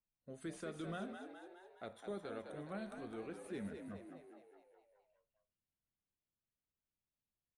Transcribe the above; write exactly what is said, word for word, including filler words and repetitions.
On fait ça demain? À toi de la convaincre de rester maintenant.